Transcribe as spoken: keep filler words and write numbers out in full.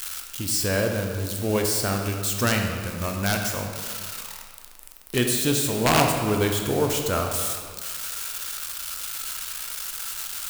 he said, and his voice sounded strained and unnatural. "It's just a loft where they store stuff."